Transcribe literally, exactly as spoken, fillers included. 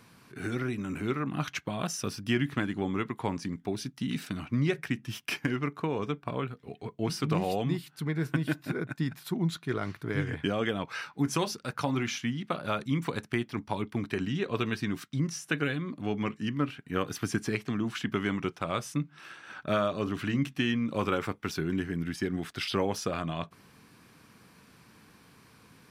Hörerinnen und Hörer macht Spass. Also die Rückmeldungen, die wir bekommen, sind positiv. Ich habe noch nie Kritik bekommen, oder Paul? Außer daheim. Nicht, nicht, zumindest nicht, die zu uns gelangt wäre. Ja, genau. Und sonst kann er uns schreiben, äh, info at peter und paul punkt l i oder wir sind auf Instagram, wo wir immer, ja, es muss jetzt echt einmal aufschreiben, wie wir dort heißen, äh, oder auf LinkedIn oder einfach persönlich, wenn wir uns irgendwo auf der Straße haben.